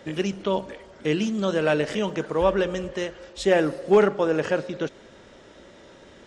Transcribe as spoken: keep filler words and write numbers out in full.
grito el himno de la Legión, que probablemente sea el cuerpo del ejército